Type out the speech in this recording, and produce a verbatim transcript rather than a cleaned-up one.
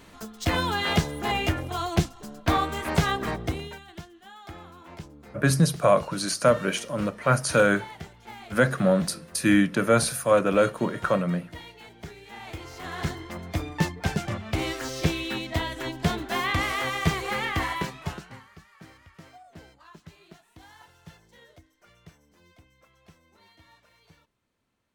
A business park was established on the plateau Vecmont to diversify the local economy.